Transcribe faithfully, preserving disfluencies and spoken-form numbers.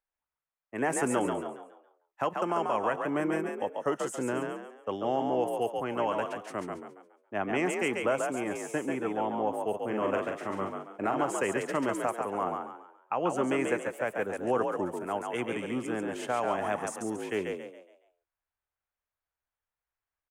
And that's a no-no. Help them out by recommending or purchasing them the Lawnmower four point oh electric trimmer. Now, Manscaped blessed me and sent me the Lawnmower four point oh electric trimmer, and I must say, this trimmer is top of the line. I was amazed at the fact that it's waterproof, and I was able to use it in the shower and have a smooth shave.